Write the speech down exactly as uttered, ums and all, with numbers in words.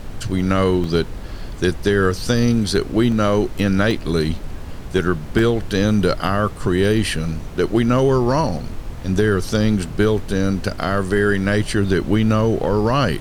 We know that that there are things that we know innately that are built into our creation that we know are wrong. And there are things built into our very nature that we know are right.